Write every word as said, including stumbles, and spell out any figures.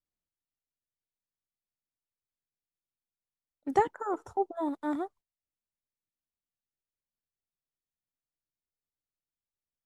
D'accord, trop bien. Mhm.